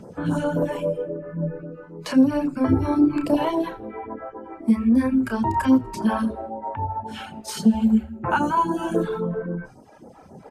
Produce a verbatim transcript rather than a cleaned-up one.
다가온 게 있는 것 같아.